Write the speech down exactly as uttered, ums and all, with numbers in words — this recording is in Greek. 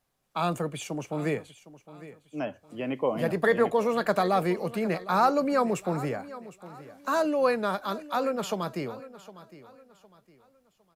άνθρωποι στις ομοσπονδίες. Ναι, γενικό. Γιατί πρέπει γενικό. ο κόσμος να καταλάβει ότι είναι άλλο μια ομοσπονδία, άλλο ένα, άλλο ένα σωματείο.